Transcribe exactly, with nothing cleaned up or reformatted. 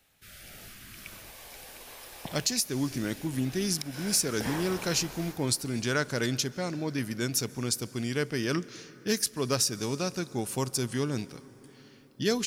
Aceste ultime cuvinte izbucniseră din el ca și cum constrângerea care începea în mod evident să pună stăpânire pe el, explodase deodată cu o forță violentă. Eu